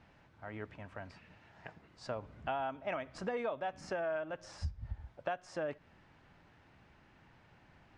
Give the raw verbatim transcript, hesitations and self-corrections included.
our European friends. Yeah. So um, anyway, so there you go. That's uh, let's that's. Uh,